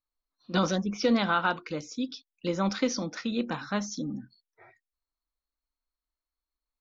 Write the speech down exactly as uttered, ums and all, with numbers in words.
Dans un dictionnaire arabe classique, les entrées sont triées par racines.